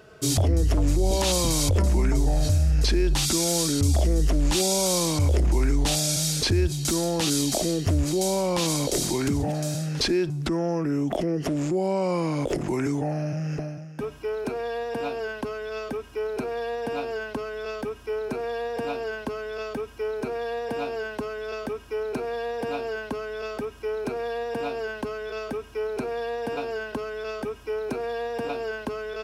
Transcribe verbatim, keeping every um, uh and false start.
Le grand pouvoir, on peut les vendre. C'est dans le grand pouvoir, on peut les vendre. C'est dans le grand pouvoir, on peut les vendre. C'est dans le grand pouvoir, on peut les vendre.